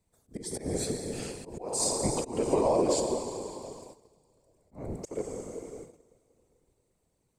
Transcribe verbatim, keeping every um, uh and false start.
these things of what's included in all this.